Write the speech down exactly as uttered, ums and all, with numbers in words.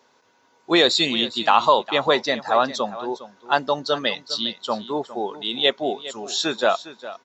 威尔逊于抵达后，便会见台湾总督安东真美及总督府林业部主事者。